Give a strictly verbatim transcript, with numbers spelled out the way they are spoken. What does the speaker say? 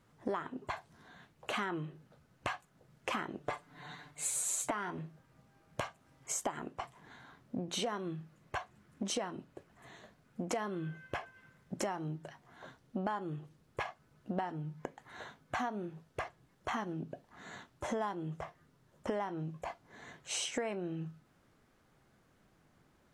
lamp, camp, camp, stamp, stamp, jump, jump, dump, dump, bump, bump, pump, pump, plump, plump, shrimp,